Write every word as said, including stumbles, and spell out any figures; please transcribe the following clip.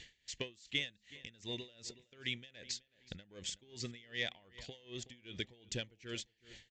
exposed skin in as little as thirty minutes. A number of schools in the area are closed due to the cold temperatures.